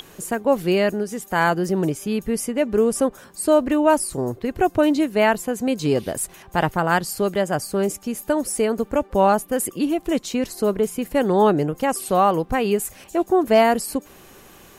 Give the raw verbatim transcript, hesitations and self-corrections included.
Governos, estados e municípios se debruçam sobre o assunto e propõem diversas medidas para falar sobre as ações que estão sendo propostas e refletir sobre esse fenômeno que assola o país. Eu converso